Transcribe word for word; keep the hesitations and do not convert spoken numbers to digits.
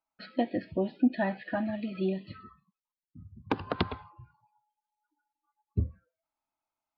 Der Flussbett ist größtenteils kanalisiert.